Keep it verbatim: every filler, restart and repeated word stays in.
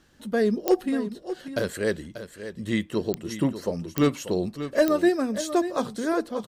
bij hem ophield. En Freddy, die toch op de stoep van de club stond en alleen maar een stap achteruit had